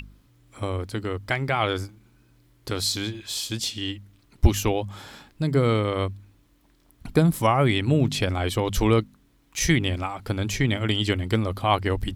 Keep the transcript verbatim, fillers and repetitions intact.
呃这个尴尬的的时时期不说，那个跟 Ferrari 目前来说，除了去年啦，可能去年二零一九年跟 Leclerc 有比